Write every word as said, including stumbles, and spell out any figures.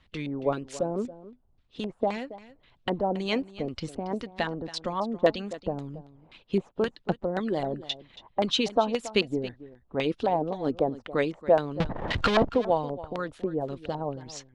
"Do you want some?" he said, and on the instant his hand had found a strong jutting stone, his foot a firm ledge, and she saw his figure, grey flannel against grey stone, go up the wall towards the yellow flowers.